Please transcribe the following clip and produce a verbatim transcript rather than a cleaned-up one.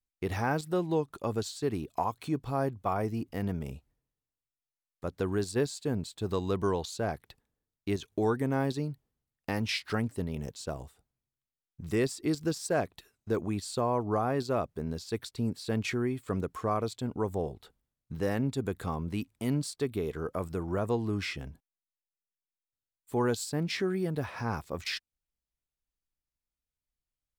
It has the look of a city occupied by the enemy. But the resistance to the liberal sect is organizing and strengthening itself. This is the sect that we saw rise up in the sixteenth century from the Protestant revolt, then to become the instigator of the revolution. For a century and a half of